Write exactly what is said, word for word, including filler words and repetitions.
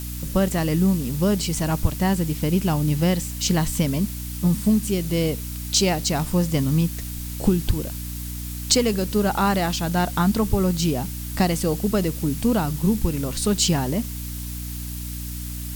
părți ale lumii văd și se raportează diferit la univers și la semeni, în funcție de ceea ce a fost denumit cultură. Ce legătură are așadar antropologia, care se ocupă de cultura grupurilor sociale,